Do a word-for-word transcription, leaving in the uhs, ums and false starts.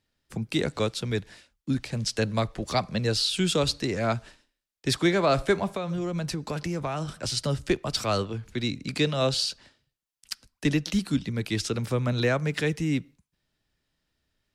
fungerer godt som et udkants Danmark-program, men jeg synes også, det er, det skulle ikke have været femogfyrre minutter, men det kunne godt lige have været, altså sådan noget femogtredive, fordi igen også, det er lidt ligegyldigt med gæster, for man lærer dem ikke rigtig,